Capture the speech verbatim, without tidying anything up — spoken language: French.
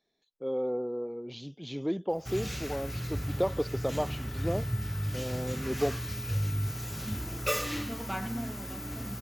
Heu, j'y p je vais y penser pour un petit peu plus tard parce que ça marche bien, heu, mais bon. Normalement,